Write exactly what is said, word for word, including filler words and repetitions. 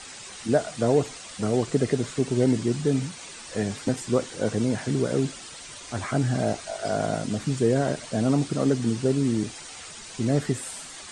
لأ ده هو ده هو كده، كده صوته جامد جدًا، آآ في نفس الوقت أغانيه حلوة أوي، ألحانها آآ ما فيش زيّها، يعني أنا ممكن أقول لك بالنسبة لي تنافس